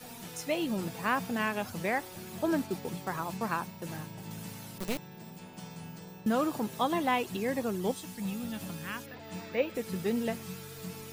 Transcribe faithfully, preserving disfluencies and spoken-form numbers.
tweehonderd Havenaren gewerkt om een toekomstverhaal voor Haven te maken. Okay. Nodig om allerlei eerdere losse vernieuwingen van Haven beter te bundelen